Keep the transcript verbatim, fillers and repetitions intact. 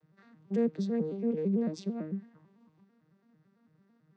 Дай позвонить Юлии Игнатьевой.